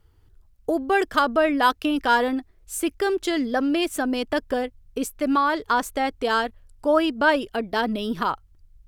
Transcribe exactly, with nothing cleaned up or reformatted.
उब्बड़ खाबड़ लाकें कारण सिक्किम च लम्मे समें तक्कर इस्तेमाल आस्तै त्यार कोई ब्हाई अड्डा नेईं हा।